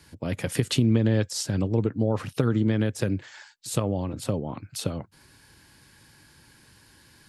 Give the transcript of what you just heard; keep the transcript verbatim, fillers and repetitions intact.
like a fifteen minutes and a little bit more for thirty minutes and so on and so on. So